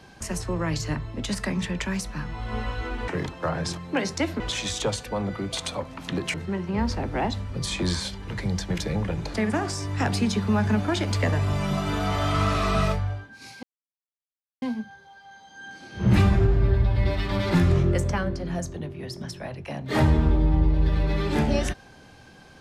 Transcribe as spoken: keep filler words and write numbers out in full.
Successful writer, but just going through a dry spell. Great prize. Well, it's different. She's just won the group's top literary. From anything else I've read. But she's looking to move to England. Stay with us. Perhaps you two can work on a project together. This talented husband of yours must write again. He is